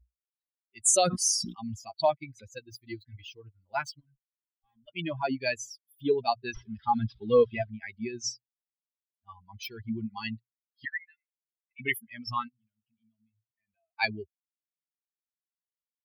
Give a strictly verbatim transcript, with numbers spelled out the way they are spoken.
It sucks. I'm going to stop talking because I said this video was going to be shorter than the last one. Um, let me know how you guys feel about this in the comments below if you have any ideas. Um, I'm sure he wouldn't mind hearing them. Anybody from Amazon, you can email me, and uh, I will